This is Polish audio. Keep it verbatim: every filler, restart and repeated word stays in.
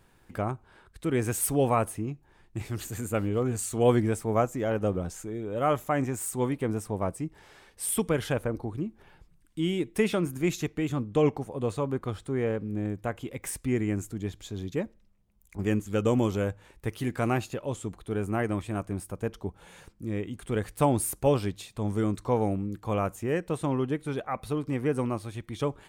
który jest ze Słowacji. Nie wiem, czy to jest zamierzony, jest Słowik ze Słowacji, ale dobra. Ralph Fiennes jest Słowikiem ze Słowacji. Super szefem kuchni. I tysiąc dwieście pięćdziesiąt dolków od osoby kosztuje taki experience, tudzież przeżycie. Więc wiadomo, że te kilkanaście osób, które znajdą się na tym stateczku i które chcą spożyć tą wyjątkową kolację, to są ludzie, którzy absolutnie wiedzą, na co się piszą,